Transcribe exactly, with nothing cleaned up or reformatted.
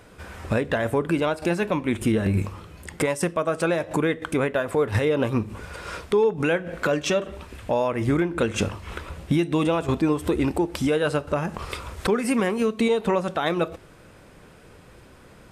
भाई टाइफाइड की जांच कैसे कंप्लीट की जाएगी, कैसे पता चले एक्यूरेट कि भाई टाइफाइड है या नहीं। तो ब्लड कल्चर और यूरिन कल्चर ये दो जांच होती है दोस्तों, इनको किया जा सकता है। थोड़ी सी महंगी होती है, थोड़ा सा टाइम लगता है।